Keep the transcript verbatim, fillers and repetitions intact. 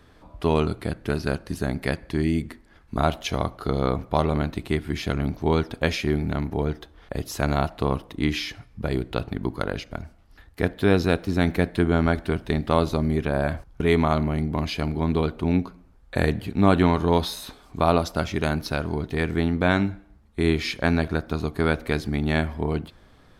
Tól kétezer-tizenkettőig már csak parlamenti képviselőnk volt, esélyünk nem volt egy szenátort is bejuttatni Bukarestben. kétezer-tizenkettőben megtörtént az, amire rémálmainkban sem gondoltunk. Egy nagyon rossz választási rendszer volt érvényben, és ennek lett az a következménye, hogy